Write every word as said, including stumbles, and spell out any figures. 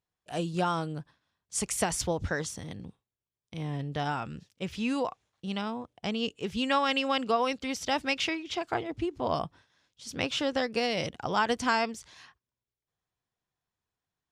a young, successful person. And um, if you, you know, any if you know anyone going through stuff, make sure you check on your people. Just make sure they're good. A lot of times,